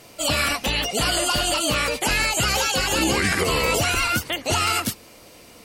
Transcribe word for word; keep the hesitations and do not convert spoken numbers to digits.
Wake up.